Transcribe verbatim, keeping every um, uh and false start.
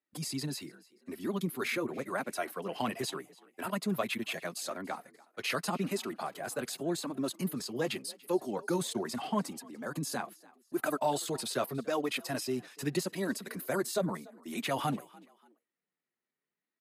Spooky season is here, and if you're looking for a show to whet your appetite for a little haunted history, then I'd like to invite you to check out Southern Gothic, a chart-topping history podcast that explores some of the most infamous legends, folklore, ghost stories, and hauntings of the American South. We've covered all sorts of stuff from the Bell Witch of Tennessee to the disappearance of the Confederate submarine, the H L Hunley.